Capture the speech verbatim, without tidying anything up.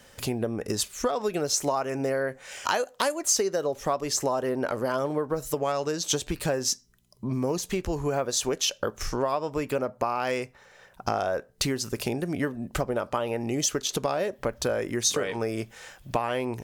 Kingdom is probably going to slot in there. I, I would say that it'll probably slot in around where Breath of the Wild is, just because most people who have a Switch are probably going to buy uh, Tears of the Kingdom. You're probably not buying a new Switch to buy it, but uh, you're certainly right. buying